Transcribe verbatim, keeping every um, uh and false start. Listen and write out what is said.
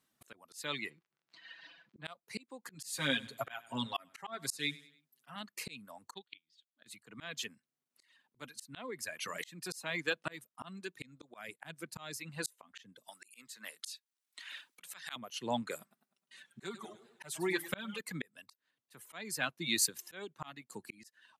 they want to sell you. Now, people concerned about online privacy aren't keen on cookies, as you could imagine. But it's no exaggeration to say that they've underpinned the way advertising has functioned on the internet. But for how much longer? Google has reaffirmed a commitment to phase out the use of third-party cookies